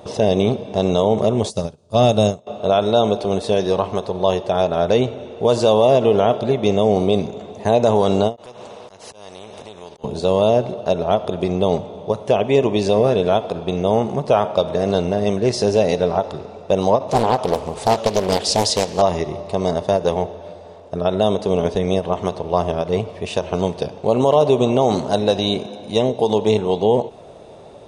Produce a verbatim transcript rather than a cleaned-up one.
الثاني النوم المستغرق. قال العلامة ابن سعدي رحمة الله تعالى عليه: وزوال العقل بنوم، هذا هو الناقض الثاني للوضوء، زوال العقل بالنوم. والتعبير بزوال العقل بالنوم متعقب، لأن النائم ليس زائل العقل بل مغطى عقله فاقد الإحساس الظاهري، كما أفاده العلامة ابن عثيمين رحمة الله عليه في شرح الممتع. والمراد بالنوم الذي ينقض به الوضوء